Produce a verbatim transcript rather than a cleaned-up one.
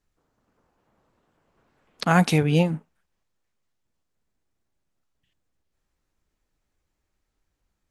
Ah, qué bien.